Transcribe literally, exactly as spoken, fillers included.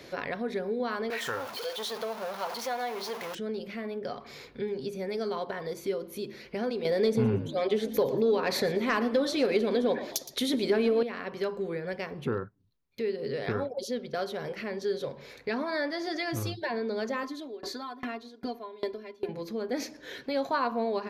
对吧？然后人物啊，那个处理的就是都很好，就相当于是，比如说你看那个，嗯，以前那个老版的《西游记》，然后里面的那些服装，就是走路啊、神态啊，它都是有一种那种，就是比较优雅、比较古人的感觉。对对对，然后我是比较喜欢看这种，然后呢，但是这个新版的哪吒，就是我知道它就是各方面都还挺不错的，但是那个画风我还